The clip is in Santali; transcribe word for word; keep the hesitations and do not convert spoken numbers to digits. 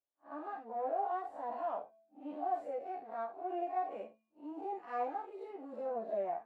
ᱟᱢᱟᱜ ᱜᱚᱲᱚ ᱟᱨ ᱥᱟᱨᱦᱟᱣ ᱱᱤᱛᱦᱚᱸ ᱥᱮᱪᱮᱫ ᱜᱟᱹᱠᱷᱩᱲ ᱞᱮᱠᱟᱛᱮ ᱤᱧ ᱴᱷᱮᱱ ᱟᱭᱢᱟ ᱠᱤᱪᱷᱩᱭ ᱵᱩᱡᱷᱟᱹᱣ ᱦᱚᱪᱚᱭᱟ।